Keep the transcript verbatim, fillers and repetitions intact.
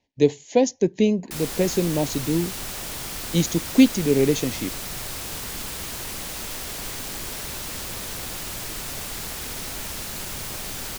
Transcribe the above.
the first thing the person must do is to quit the relationship.